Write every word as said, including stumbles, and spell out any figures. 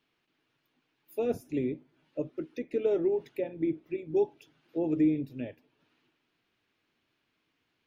Firstly, a particular route can be pre-booked over the Internet.